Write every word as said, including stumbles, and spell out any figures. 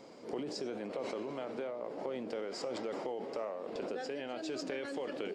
Polițiile din toată lumea de a cointeresa și de a coopta cetățenii în aceste eforturi.